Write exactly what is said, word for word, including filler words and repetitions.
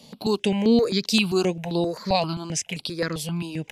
тому який вирок було ухвалено, наскільки я розумію.